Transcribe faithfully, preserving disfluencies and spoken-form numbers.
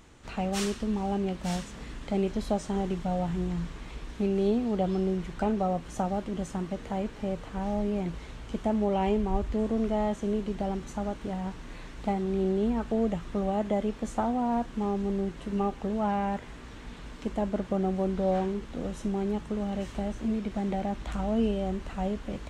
Taiwan itu malam ya guys, dan itu suasana di bawahnya. Ini udah menunjukkan bahwa pesawat udah sampai Taipei, Thailand. Kita mulai mau turun guys, ini di dalam pesawat ya. Dan ini aku udah keluar dari pesawat, mau menuju mau keluar. Kita berbondong-bondong tuh semuanya keluar ya guys. Ini di bandara Taoyuan, Taipei,